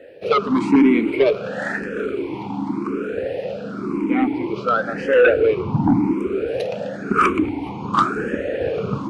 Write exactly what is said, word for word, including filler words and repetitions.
Take the machete and cut down to the side. I'll share that later.